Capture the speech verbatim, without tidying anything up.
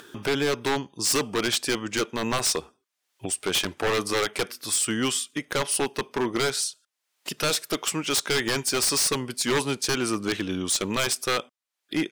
Белия дом за бъдещия бюджет на НАСА, успешен полет за ракетата Союз и капсулата Прогрес, Китайската космическа агенция с амбициозни цели за две хиляди и осемнадесета и